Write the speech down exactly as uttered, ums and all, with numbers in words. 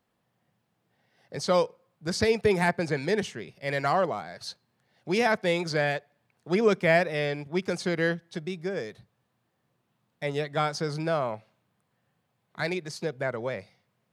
And so the same thing happens in ministry and in our lives. We have things that we look at and we consider to be good. And yet God says, no, I need to snip that away.